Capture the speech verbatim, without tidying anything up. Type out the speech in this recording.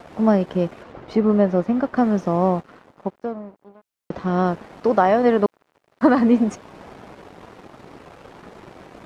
자꾸만 이렇게 곱씹으면서 생각하면서 걱정 다 또 나연이를 놓은 건 아닌지